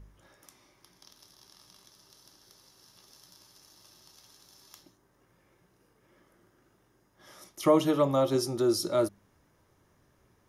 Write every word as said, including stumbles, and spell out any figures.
Throat hit on that isn't as, as